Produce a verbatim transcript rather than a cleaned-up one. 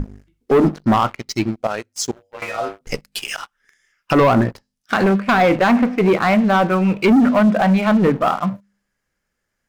und Marketing bei Zororeal Petcare. Hallo Annette. Hallo Kai, danke für die Einladung in und an die Handelbar.